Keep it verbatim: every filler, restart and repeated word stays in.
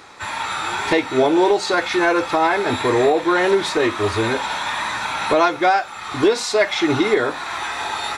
take one little section at a time and put all brand new staples in it. But I've got this section here